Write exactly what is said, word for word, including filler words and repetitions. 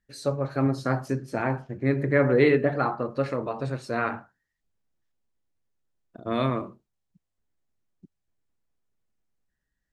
السفر خمس ساعات ست ساعات، لكن انت كده بقى ايه داخل على تلتاشر اربعتاشر ساعة. اه.